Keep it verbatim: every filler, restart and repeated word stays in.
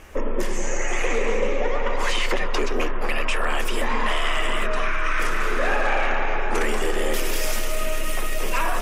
What are you gonna do to me? I'm gonna drive you mad. Breathe it in.